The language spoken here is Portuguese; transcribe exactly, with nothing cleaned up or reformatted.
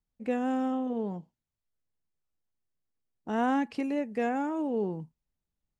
Legal. Ah, que legal.